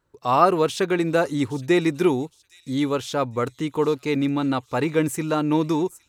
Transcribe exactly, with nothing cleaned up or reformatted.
R ವರ್ಷಗಳಿಂದ ಈ ಹುದ್ದೆಲಿದ್ರೂ ಈ ವರ್ಷ ಬಡ್ತಿ ಕೊಡೋಕೆ ನಿಮ್ಮನ್ನ ಪರಿಗಣ್ಸಿಲ್ಲ ಅನ್ನೋದು